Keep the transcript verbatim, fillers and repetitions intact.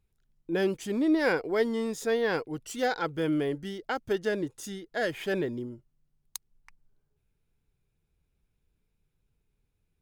Nantwinini a wanyinsɛn a otua abɛmman bi apagya ne ti ɛrehwɛ n'anim.